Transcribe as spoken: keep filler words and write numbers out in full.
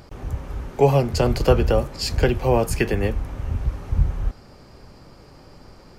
ご飯ちゃんと食べた？しっかりパワーつけてね。